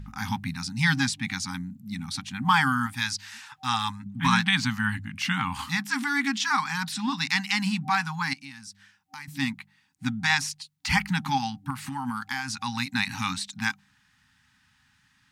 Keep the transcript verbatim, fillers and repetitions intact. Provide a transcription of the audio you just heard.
I hope he doesn't hear this because I'm, you know, such an admirer of his. Um, but it is a very good show. It's a very good show, absolutely. And and he, by the way, is, I think, the best technical performer as a late night host that